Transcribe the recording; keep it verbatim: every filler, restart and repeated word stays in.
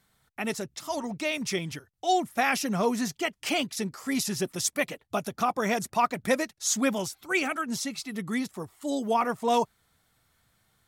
And it's a total game changer. Old-fashioned hoses get kinks and creases at the spigot, but the Copperhead's Pocket Pivot swivels three hundred sixty degrees for full water flow